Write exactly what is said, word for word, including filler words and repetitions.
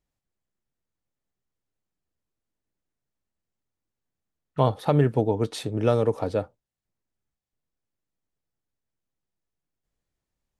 어, 삼 일 보고, 그렇지. 밀라노로 가자.